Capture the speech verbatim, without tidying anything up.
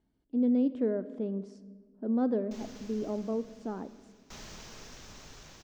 In the nature of things, her mother had to be on both sides.